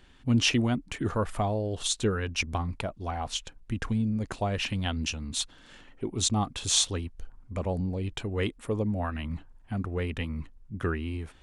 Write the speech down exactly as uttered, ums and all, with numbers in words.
When she went to her foul steerage bunk at last, between the clashing engines, it was not to sleep, but only to wait for the morning, and waiting, grieve.